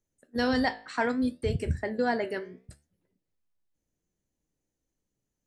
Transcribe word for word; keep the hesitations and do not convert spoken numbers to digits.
لا لا، حرام يتاكل، خلوه على جنب.